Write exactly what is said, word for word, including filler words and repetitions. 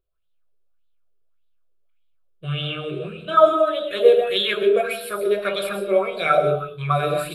Hum, não, ele, ele é ele é bem parecido, só que ele acaba sendo prolongado. Mas assim,